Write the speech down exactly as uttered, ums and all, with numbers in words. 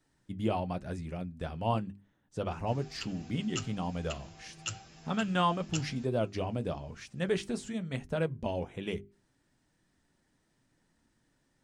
بیامد از ایران دمان، ز بهرام چوبین یکی نامه داشت. همه نامه پوشیده در جامه داشت، نوشته سوی مهتر باهله.